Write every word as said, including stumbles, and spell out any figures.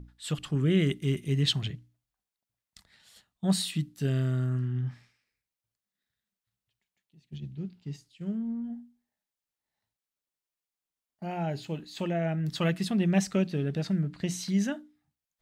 se retrouver et, et, et d'échanger. Ensuite, euh... qu'est-ce que j'ai d'autres questions? Ah, sur, sur, la, sur la question des mascottes, la personne me précise